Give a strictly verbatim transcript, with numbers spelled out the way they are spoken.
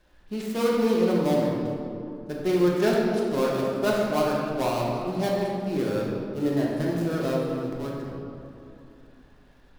He showed me in a moment that they were just the sort of freshwater swabs we had to fear in an adventure of